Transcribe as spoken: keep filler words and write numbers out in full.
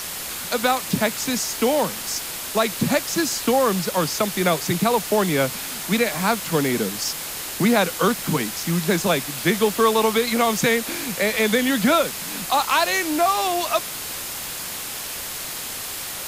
about Texas storms. Like, Texas storms are something else. In California, we didn't have tornadoes. We had earthquakes. You would just like jiggle for a little bit, you know what I'm saying? And, and then you're good. Uh, I didn't know. Uh,